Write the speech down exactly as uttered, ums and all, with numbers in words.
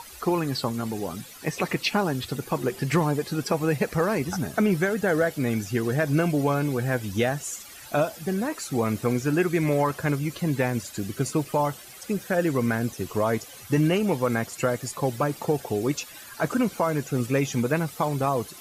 calling a song number one. It's like a challenge to the public to drive it to the top of the hit parade, isn't it? I mean, very direct names here. We have number one, we have Yes. Uh, the next one, Tom, is a little bit more kind of you can dance to, because so far it's been fairly romantic, right? The name of our next track is called By Coco, which I couldn't find a translation, but then I found out